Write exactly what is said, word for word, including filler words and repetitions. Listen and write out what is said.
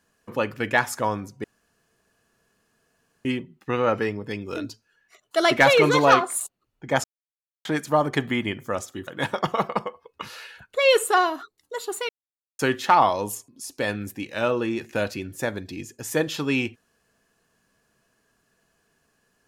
of like the Gascons being, we prefer being with England. They're like, the Gascons are like us. The Gascons. It's rather convenient for us to be right now. Please, sir, let us in. So Charles spends the early thirteen seventies essentially